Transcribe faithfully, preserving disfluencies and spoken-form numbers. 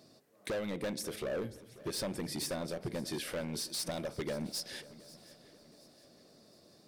going against the flow. There's some things he stands up against, his friends stand up against.